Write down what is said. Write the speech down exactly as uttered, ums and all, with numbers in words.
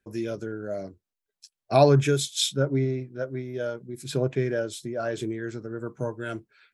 the other uh, ologists that we that we uh, we facilitate as the eyes and ears of the river program.